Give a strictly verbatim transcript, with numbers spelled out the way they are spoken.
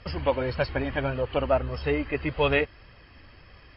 Un poco de esta experiencia con el doctor Barnusey, qué tipo de